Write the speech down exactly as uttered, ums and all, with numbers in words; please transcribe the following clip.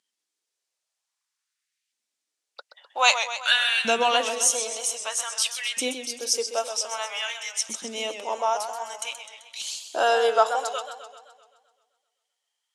Ouais, heu, d'abord là, je vais essayer de laisser passer un petit peu l'été, parce que c'est pas forcément la meilleure idée de s'entraîner, heu, pour un marathon en été. Heu, mais par contre